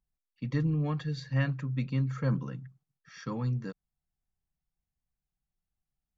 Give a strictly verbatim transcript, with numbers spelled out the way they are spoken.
He didn't want his hand to begin trembling, showing the